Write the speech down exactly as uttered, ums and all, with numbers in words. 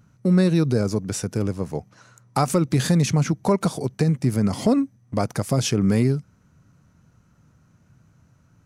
ומאיר יודע זאת בסתר לבבו. אף על פי כן יש משהו כל כך אותנטי ונכון בהתקפה של מאיר